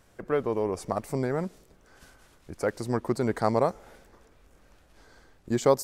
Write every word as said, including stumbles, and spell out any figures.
Tablet oder das Smartphone nehmen. Ich zeige das mal kurz in die Kamera. Ihr schaut